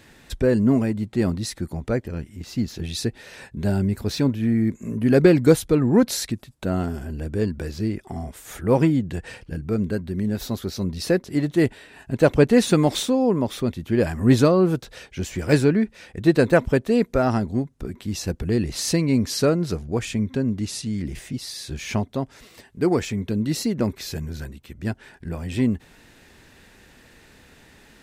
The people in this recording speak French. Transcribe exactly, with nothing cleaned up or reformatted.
Gospel non réédité en disque compact. Alors ici, il s'agissait d'un micro-sillon du, du label Gospel Roots, qui était un label basé en Floride. L'album date de dix-neuf cent soixante-dix-sept. Il était interprété, ce morceau, le morceau intitulé I'm Resolved, je suis résolu, était interprété par un groupe qui s'appelait les Singing Sons of Washington D C, les fils chantants de Washington D C. Donc ça nous indiquait bien l'origine